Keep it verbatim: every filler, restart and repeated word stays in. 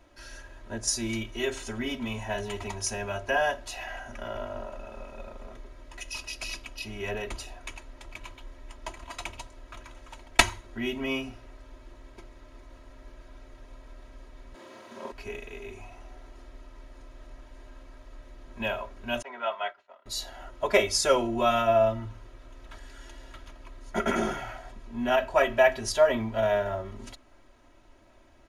Let's see if the README has anything to say about that. Uh, gedit. README. Okay. No, nothing about microphones. Okay, so um, not quite back to the starting. Um,